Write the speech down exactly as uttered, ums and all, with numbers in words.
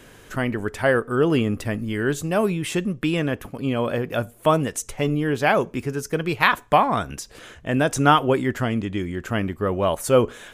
trying to retire early in ten years. No, you shouldn't be in a, you know, a, a fund that's ten years out because it's going to be half bonds. And that's not what you're trying to do. You're trying to grow wealth. So